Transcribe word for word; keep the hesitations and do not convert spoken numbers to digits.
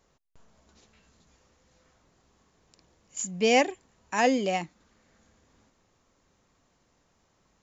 сбер алле